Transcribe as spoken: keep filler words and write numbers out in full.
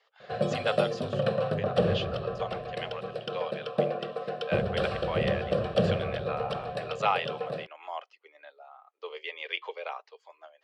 Sì, da Dark Souls uno appena tu esci dalla zona, chiamiamola del tutorial, quindi eh, quella che poi è l'introduzione nella, nell'asylum dei non morti, quindi nella, dove vieni ricoverato fondamentalmente.